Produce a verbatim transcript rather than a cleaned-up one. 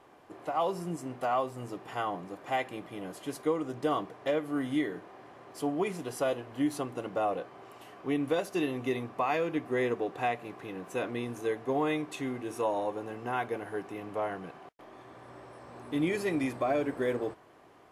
thousands and thousands of pounds of packing peanuts just go to the dump every year. So we decided to do something about it. We invested in getting biodegradable packing peanuts. That means they're going to dissolve and they're not going to hurt the environment. In using these biodegradable